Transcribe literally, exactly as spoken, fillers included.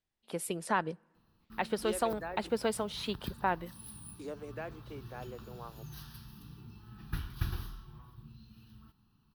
Que assim, sabe? As pessoas, é são, verdade, as pessoas são chiques, sabe? E é verdade que a Itália tem uma roupa